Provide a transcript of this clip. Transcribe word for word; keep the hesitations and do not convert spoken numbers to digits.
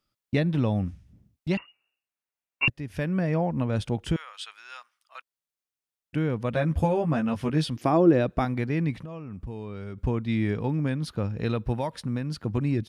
janteloven. Ja, det fandme er i orden at være struktør og så videre. Og dør, hvordan prøver man at få det som faglærer banket ind i knolden på, øh, på de unge mennesker, eller på voksne mennesker på niogtyve